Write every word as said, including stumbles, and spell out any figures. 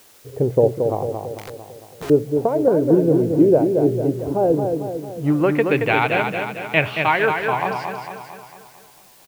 control for cost. The primary reason we do that is because you look at the data and higher costs